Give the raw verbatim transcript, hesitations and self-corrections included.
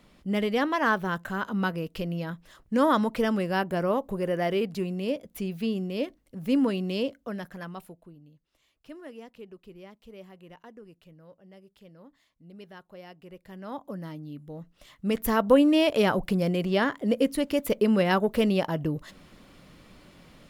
na rĩrĩa marathaka magekenia. No wamũkĩre mwĩgangaro kũgerera rĩndiũ-inĩ, tivi-inĩ, thimũ-inĩ ona kana mabuku-inĩ. Kĩmwe gĩa kĩndũ kĩrĩa kĩrehagĩra andũ gĩkeno na gĩkeno nĩ mĩthako ya ngerekano ona nyĩmbo. Mĩtambo-inĩ ya ũkinyanĩria nĩ ĩtuĩkĩte ĩmwe ya gũkenia andũ.